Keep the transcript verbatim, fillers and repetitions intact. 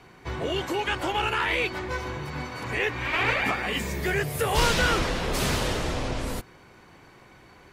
猛攻が止まらない。バイシクルソード。